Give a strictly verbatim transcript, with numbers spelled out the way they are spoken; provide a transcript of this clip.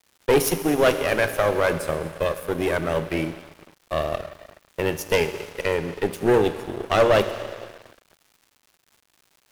basically like N F L Red Zone, but for the M L B, uh, and it's daily, and it's really cool. I like